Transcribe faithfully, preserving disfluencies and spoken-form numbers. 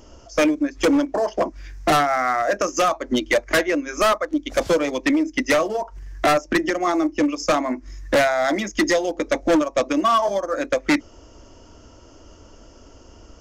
абсолютно с темным прошлым. Это западники, откровенные западники, которые вот и Минский диалог с Фридерманом тем же самым. Минский диалог — это Конрад Аденауэр, это Фрид